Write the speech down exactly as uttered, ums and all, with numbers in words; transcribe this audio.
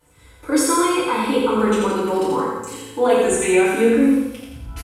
Personally, I hate Umbridge more than Voldemort. Like this video if you agree.